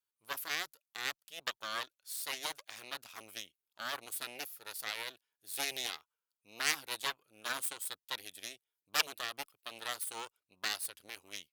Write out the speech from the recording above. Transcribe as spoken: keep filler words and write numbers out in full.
وفات آپ کی بقول سید احمد حموی اور مصنف رسائل زینیہ ماہ رجب نو سو ستر ہجری بمطابق پندرہ سو باسٹھ میں ہوئی۔